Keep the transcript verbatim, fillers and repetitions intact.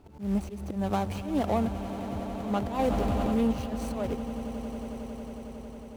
насильственного общения, он помогает меньше ссориться.